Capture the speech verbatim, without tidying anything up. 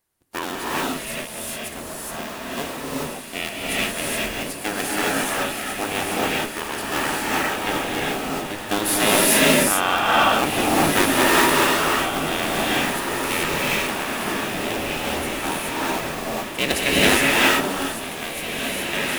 Tienes que